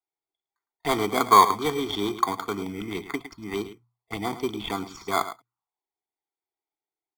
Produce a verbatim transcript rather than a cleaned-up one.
Elle est d'abord dirigée contre les milieux cultivés et l'intelligentsia.